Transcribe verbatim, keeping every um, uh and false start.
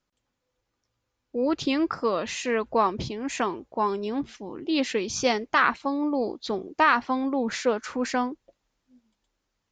吴廷可是广平省广宁府丽水县大丰路总大丰路社出生。